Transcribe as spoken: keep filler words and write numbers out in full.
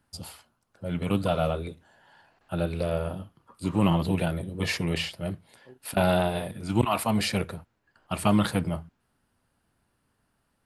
للأسف. اللي بيرد على على على الزبون على طول، يعني وش الوش تمام. فالزبون قرفان من الشركة، قرفان من الخدمة.